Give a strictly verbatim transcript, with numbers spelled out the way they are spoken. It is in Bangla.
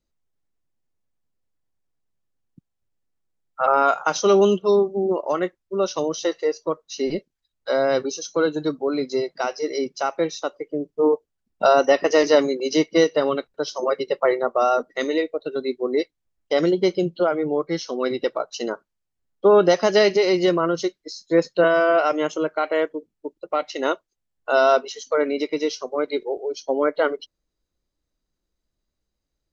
আহ আসলে বন্ধু, অনেকগুলো সমস্যায় ফেস করছি। আহ, বিশেষ করে যদি বলি যে কাজের এই চাপের সাথে কিন্তু আহ, দেখা যায় যে আমি নিজেকে তেমন একটা সময় দিতে পারি না, বা ফ্যামিলির কথা যদি বলি, ফ্যামিলিকে কিন্তু আমি মোটেই সময় দিতে পারছি না। তো দেখা যায় যে এই যে মানসিক স্ট্রেসটা আমি আসলে কাটায় উঠ- উঠতে পারছি না। আহ বিশেষ করে নিজেকে যে সময় দিব, ওই সময়টা আমি